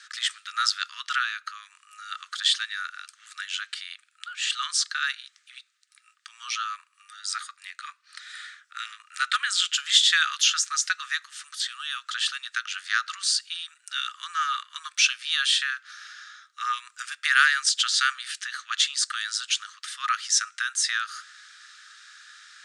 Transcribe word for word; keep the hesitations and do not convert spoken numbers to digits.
Dotkliśmy do nazwy Odra jako określenia głównej rzeki no, Śląska i, i Pomorza Zachodniego. Natomiast rzeczywiście od szesnastego wieku funkcjonuje określenie także wiadrus i ona, ono przewija się, wypierając czasami w tych łacińskojęzycznych utworach i sentencjach